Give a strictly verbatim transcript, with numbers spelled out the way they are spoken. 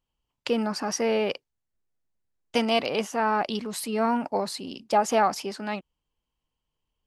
que nos hace tener esa ilusión o si ya sea o si es una